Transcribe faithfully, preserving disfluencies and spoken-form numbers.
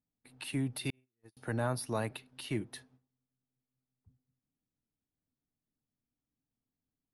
Qt is pronounced like cute.